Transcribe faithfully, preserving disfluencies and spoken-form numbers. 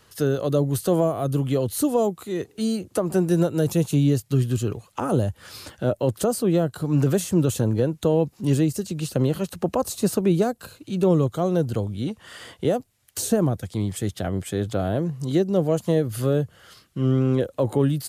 od Augustowa, a drugie od Suwałk i tamtędy na, najczęściej jest dość duży ruch. Ale od czasu jak weszliśmy do Schengen, to jeżeli chcecie gdzieś tam jechać, to popatrzcie sobie, jak idą lokalne drogi. Ja trzema takimi przejściami przejeżdżałem. Jedno właśnie w mm, okolicy